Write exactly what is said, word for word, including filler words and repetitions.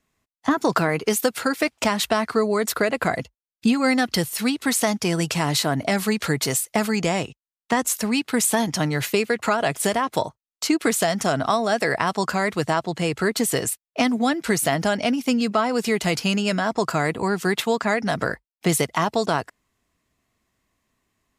Apple Card is the perfect cashback rewards credit card. You earn up to three percent daily cash on every purchase every day. That's three percent on your favorite products at Apple, two percent on all other Apple Card with Apple Pay purchases, and one percent on anything you buy with your titanium Apple Card or virtual card number. Visit apple dot com.